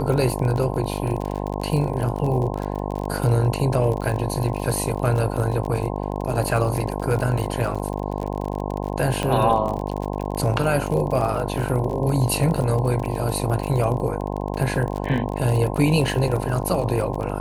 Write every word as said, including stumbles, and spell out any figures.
各个类型的都会去听，然后可能听到感觉自己比较喜欢的，可能就会把它加到自己的歌单里这样子。但是总的来说吧，就是我以前可能会比较喜欢听摇滚，但是嗯、呃、也不一定是那种非常燥的摇滚了。